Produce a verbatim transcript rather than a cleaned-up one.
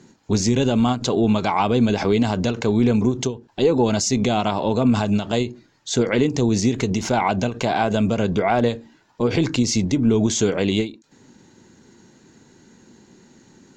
wasiirada maanta uu magacaabay madaxweynaha dalka William Ruto ayagoona si gaar ah uga mahadnaqay soo celinta wasiirka difaaca dalka Aadan Barre Ducaale oo xilkiisii dib loogu soo celiyay